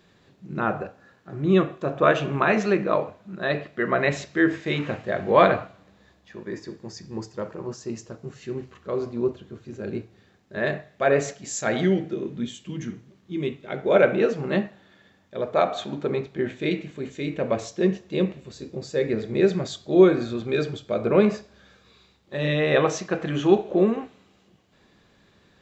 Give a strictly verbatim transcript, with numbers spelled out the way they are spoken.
Nada. A minha tatuagem mais legal, né, que permanece perfeita até agora, deixa eu ver se eu consigo mostrar para vocês, está com filme por causa de outra que eu fiz ali, né? Parece que saiu do, do estúdio agora mesmo, né? Ela está absolutamente perfeita e foi feita há bastante tempo, você consegue as mesmas cores, os mesmos padrões. É, ela cicatrizou com